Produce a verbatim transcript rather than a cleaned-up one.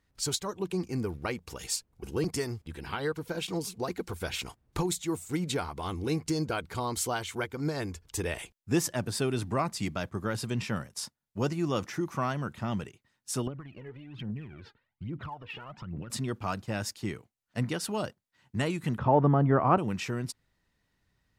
So start looking in the right place. With LinkedIn, you can hire professionals like a professional. Post your free job on linkedin dot com slash recommend today. This episode is brought to you by Progressive Insurance. Whether you love true crime or comedy, celebrity interviews or news, you call the shots on what's in your podcast queue. And guess what? Now you can call them on your auto insurance.